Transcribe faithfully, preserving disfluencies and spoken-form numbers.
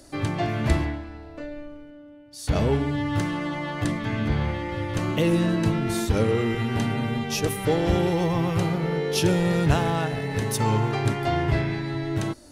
So, in search of fortune I took